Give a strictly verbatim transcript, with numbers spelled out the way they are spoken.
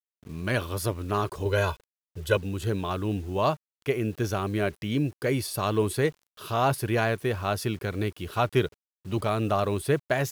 میں غضبناک ہو گیا جب مجھے معلوم ہوا کہ انتظامیہ ٹیم کئی سالوں سے خاص رعایتیں حاصل کرنے کی خاطر دکانداروں سے پیسے